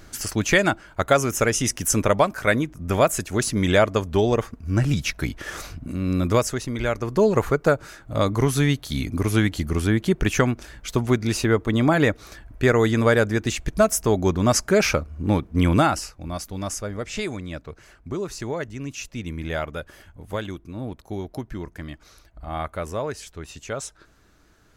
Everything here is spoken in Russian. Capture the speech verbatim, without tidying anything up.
Случайно, оказывается, российский Центробанк хранит двадцать восемь миллиардов долларов наличкой. двадцать восемь миллиардов долларов – это грузовики, грузовики, грузовики. Причем, чтобы вы для себя понимали, первого января две тысячи пятнадцатого года у нас кэша, ну, не у нас, у нас-то у нас с вами вообще его нету, было всего один целых четыре десятых миллиарда валют, ну, вот купюрками. А оказалось, что сейчас